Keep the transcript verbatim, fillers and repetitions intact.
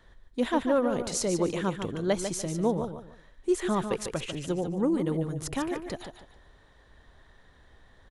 You have no right to say what you have done unless you say more. These half expressions are what ruin a woman's character.